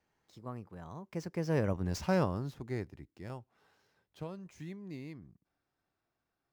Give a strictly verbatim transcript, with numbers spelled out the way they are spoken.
기광이고요. 계속해서 여러분의 사연 소개해 드릴게요. 전 주임님